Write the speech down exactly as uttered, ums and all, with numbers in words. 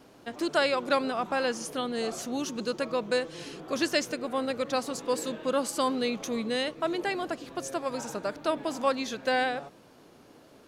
Tutaj ogromne apele ze strony służb do tego, by korzystać z tego wolnego czasu w sposób rozsądny i czujny. Pamiętajmy o takich podstawowych zasadach. To pozwoli, że te